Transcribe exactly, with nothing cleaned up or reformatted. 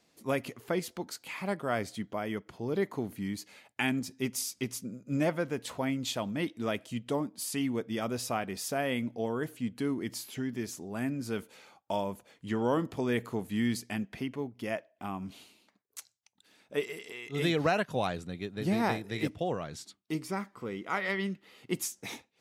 Like, Facebook's categorized you by your political views, and it's it's never the twain shall meet. Like, you don't see what the other side is saying, or if you do, it's through this lens of of your own political views, and people get um it, it, they get radicalized. They get they, yeah, they, they, they get it, polarized. Exactly. I, I mean, it's